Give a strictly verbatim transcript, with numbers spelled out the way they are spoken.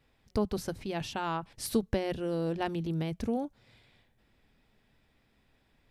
totul să fie așa super la milimetru.